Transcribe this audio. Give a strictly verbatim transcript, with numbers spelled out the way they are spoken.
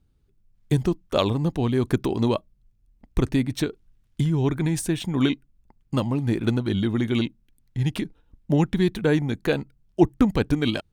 എന്തോ തളർന്ന പോലെയൊക്കെ തോന്നുവാ, പ്രത്യേകിച്ച് ഈ ഓർഗനൈസേഷനുള്ളിൽ നമ്മൾ നേരിടുന്ന വെല്ലുവിളികളിൽ എനിക്ക് മോട്ടിവേറ്റഡായി നിക്കാൻ ഒട്ടും പറ്റുന്നില്ല.